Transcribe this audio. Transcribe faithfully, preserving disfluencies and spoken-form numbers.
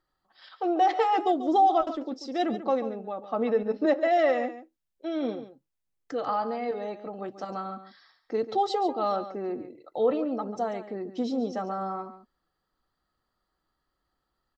근데 또 무서워 가지고 집에를 못 가겠는 거야, 밤이 됐는데. 음. 그 안에 왜 그런 거 있잖아. 그 토시오가 그 어린 남자의 그 귀신이잖아.